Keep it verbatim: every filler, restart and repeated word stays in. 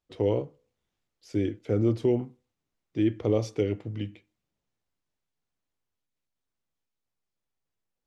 Tor, C. Fernsehturm, D. Palast der Republik.